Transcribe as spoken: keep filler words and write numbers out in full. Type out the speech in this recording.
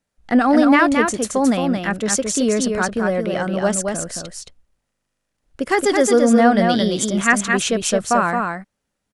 and only, and only now, now takes its full name after sixty years of popularity on the West Coast. Because, because it is little known in the East and has to be shipped so far,